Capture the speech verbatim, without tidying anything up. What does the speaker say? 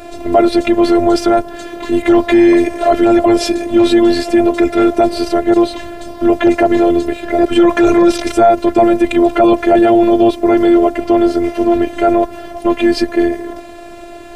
Varios equipos se demuestran y creo que al final de cuentas yo sigo insistiendo que el traer tantos extranjeros bloquea el camino de los mexicanos. Pues yo creo que el error es que está totalmente equivocado, que haya uno o dos por ahí medio baquetones en el fútbol mexicano, no quiere decir que